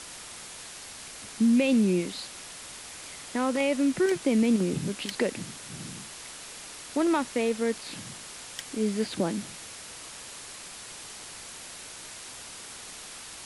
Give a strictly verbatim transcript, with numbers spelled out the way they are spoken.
Menus. Now they have improved their menus, which is good. One of my favorites is this one.